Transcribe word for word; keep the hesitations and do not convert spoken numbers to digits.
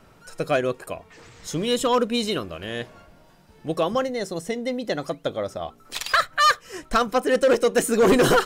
戦えるわけか。シミュレーション アールピージー なんだね。僕あんまりね、その宣伝見てなかったからさ。単発で撮る人ってすごいな。